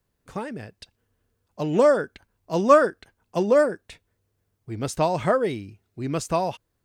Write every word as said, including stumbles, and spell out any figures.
climate. Alert! Alert! Alert! We must all hurry! We must all